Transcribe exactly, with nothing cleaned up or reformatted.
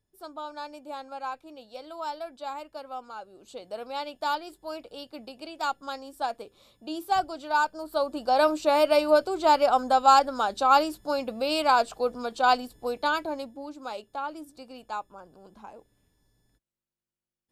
સંભાવનાને ધ્યાનમાં રાખીને યલો એલર્ટ જાહેર કરવામાં આવ્યું છે। દરમિયાન એકતાલીસ પોઈન્ટ એક ડિગ્રી તાપમાનની સાથે ડીસા ગુજરાતનું સૌથી ગરમ શહેર રહ્યું હતું, જ્યારે અમદાવાદમાં ચાલીસ પોઈન્ટ બે, રાજકોટમાં ચાલીસ પોઈન્ટ આઠ અને ભુજમાં એકતાલીસ ડિગ્રી તાપમાન નોંધાયું।